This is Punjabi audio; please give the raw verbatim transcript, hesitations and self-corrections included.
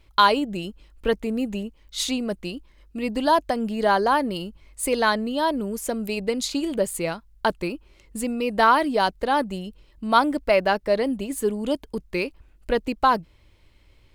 ਆਈ ਦੀ ਪ੍ਰਤੀਨਿਧੀ ਸ਼੍ਰੀਮਤੀ ਮ੍ਰਦੁਲਾ ਤੰਗੀਰਾਲਾ ਨੇ ਸੈਲਾਨੀਆਂ ਨੂੰ ਸੰਵੇਦਨਸ਼ੀਲ ਦੱਸਿਆ ਅਤੇ ਜ਼ਿੰਮੇਦਾਰ ਯਾਤਰਾ ਦੀ ਮੰਗ ਪੈਦਾ ਕਰਨ ਦੀ ਜ਼ਰੂਰਤ ਉੱਤੇ ਪ੍ਰਤੀਭਾਗੀ